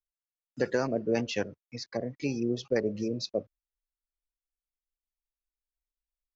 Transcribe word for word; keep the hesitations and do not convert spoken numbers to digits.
The term "adventure" is currently used by the game's publisher.